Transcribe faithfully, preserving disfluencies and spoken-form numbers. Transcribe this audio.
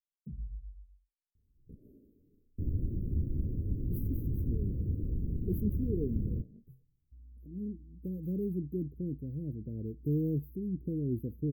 It's infuriating. I mean, that, that is a good point to have about it. There are three pillars of